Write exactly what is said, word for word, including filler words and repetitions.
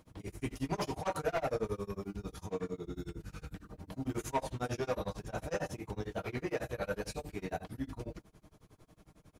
Et effectivement, je crois que là, euh, notre euh, coup de force majeur dans cette affaire, c'est qu'on est arrivé à faire la version qui est la plus complète.